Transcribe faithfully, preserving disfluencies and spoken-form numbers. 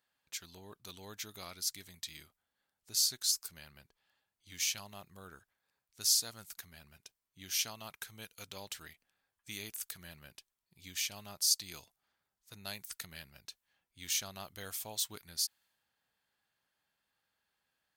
which your Lord, the Lord your God is giving to you. The sixth commandment, you shall not murder. The seventh commandment, you shall not commit adultery. The eighth commandment, you shall not steal. The ninth commandment, you shall not bear false witness.